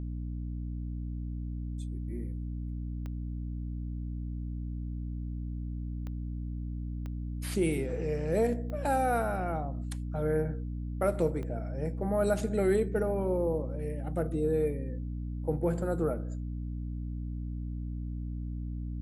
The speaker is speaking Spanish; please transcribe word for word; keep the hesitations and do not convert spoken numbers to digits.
Sí. Sí, eh, es para, a ver, para tópica. Es como el aciclovir, pero eh, a partir de compuestos naturales.